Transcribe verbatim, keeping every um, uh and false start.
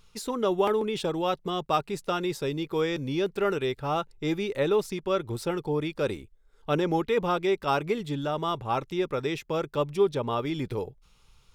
ઓગણીસસો નવ્વાણુંની શરૂઆતમાં પાકિસ્તાની સૈનિકોએ નિયંત્રણ રેખા એવી એલઓસી પર ઘૂસણખોરી કરી અને મોટે ભાગે કારગિલ જિલ્લામાં ભારતીય પ્રદેશ પર કબજો જમાવી લીધો.